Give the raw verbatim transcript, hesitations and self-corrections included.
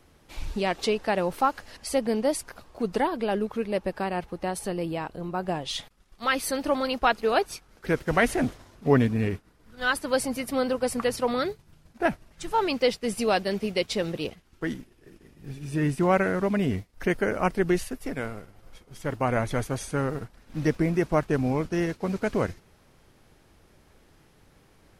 Iar cei care o fac se gândesc cu drag la lucrurile pe care ar putea să le ia în bagaj. Mai sunt românii patrioți? Cred că mai sunt unii din ei. Dumneavoastră vă simțiți mândru că sunteți român? Da. Ce vă amintește ziua de întâi decembrie? Păi, ziua României. Cred că ar trebui să țină sărbarea aceasta, să depinde foarte mult de conducători.